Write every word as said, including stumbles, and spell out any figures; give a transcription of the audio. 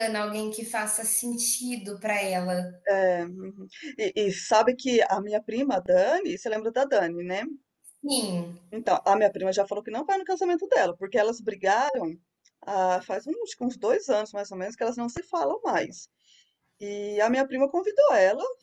alguém que faça sentido para ela. É, uhum. E, e sabe que a minha prima, a Dani, você lembra da Dani, né? Sim. Então, a minha prima já falou que não vai no casamento dela, porque elas brigaram ah, faz uns, acho que uns dois anos mais ou menos que elas não se falam mais. E a minha prima convidou ela,